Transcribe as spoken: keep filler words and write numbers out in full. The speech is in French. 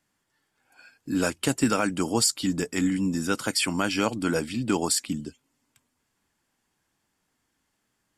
La cathédrale de Roskilde est l'une des attractions majeures de la ville de Roskilde.